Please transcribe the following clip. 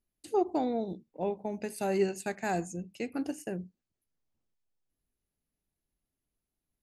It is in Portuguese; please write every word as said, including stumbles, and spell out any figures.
Ou com, ou com o pessoal aí da sua casa? O que aconteceu?